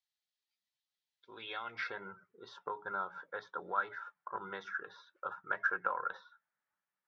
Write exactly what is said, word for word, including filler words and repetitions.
Leontian is spoken of as the wife or mistress of Metrodorus.